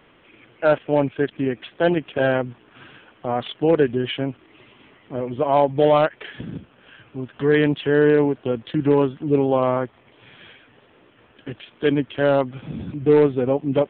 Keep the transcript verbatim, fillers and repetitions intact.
F one fifty extended cab, uh, Sport Edition. Uh, it was all black with gray interior with the two doors, little uh, extended cab doors that opened up